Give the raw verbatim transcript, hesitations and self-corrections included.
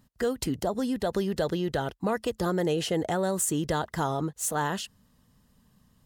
Go to www.market domination l l c dot com slash